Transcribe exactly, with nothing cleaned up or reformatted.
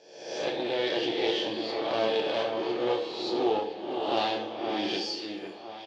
Secondary education is provided at Woodruff School, Lyme, Maine.